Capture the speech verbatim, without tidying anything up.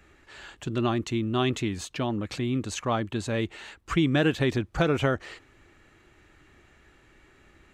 To the nineteen nineties, John McLean, described as a premeditated predator,